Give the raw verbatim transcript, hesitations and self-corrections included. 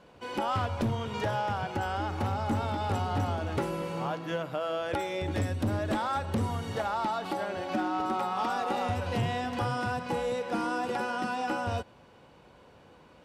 आज हरि ने धरा कुंजा शृंगार ते माते कार्या